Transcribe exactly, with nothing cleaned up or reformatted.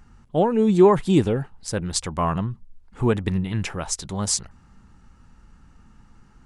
"Or New York either," said Mister Barnum, who had been an interested listener.